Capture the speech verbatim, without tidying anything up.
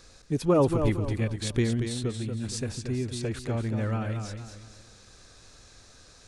It's well for people to get experience of the necessity of safeguarding their eyes.